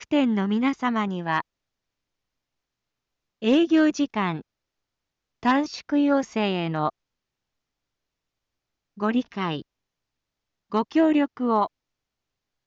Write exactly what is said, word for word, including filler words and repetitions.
客店の皆様には、営業時間短縮要請へのご理解、ご協力を